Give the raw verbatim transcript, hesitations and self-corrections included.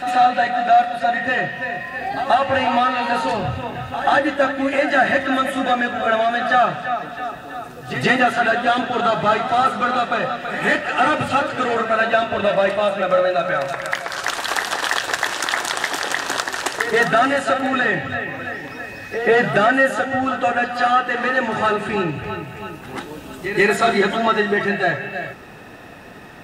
साल का इक़्तिदार तुसा दिते अपने ईमान नाल दसो आज तक कोई एजा एक मंसूबा में को गणवावे चा जेजा साडा जामपुर दा बाईपास बनदा पे एक अरब सात करोड़ रुपए दा जामपुर दा बाईपास में बनवेंदा पिया ये दाने स्कूल है ये दाने स्कूल तोड़ा चाहते मेरे मुखालफीन ये सारी हुकूमत बैठे